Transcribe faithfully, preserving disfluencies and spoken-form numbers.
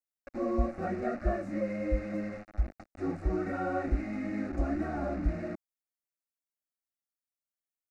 Fanya kazi, tufurahi wanaume.